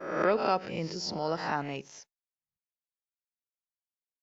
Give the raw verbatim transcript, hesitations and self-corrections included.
broke up into smaller khanates.